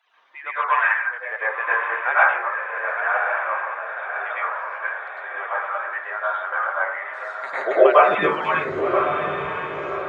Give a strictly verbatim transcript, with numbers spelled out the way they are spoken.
Un partido